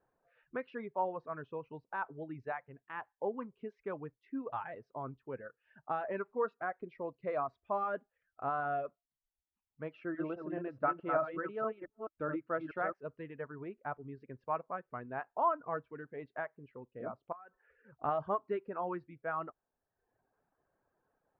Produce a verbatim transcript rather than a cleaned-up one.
Make sure you follow us on our socials at WoolyZach and at Owen Kiska with two eyes on Twitter. Uh, and, of course, at Controlled Chaos Pod. Uh, make sure you're listening to Dot Chaos Radio. thirty fresh tracks updated every week. Apple Music and Spotify. Find that on our Twitter page at Controlled Chaos Pod. Uh, Hump Day can always be found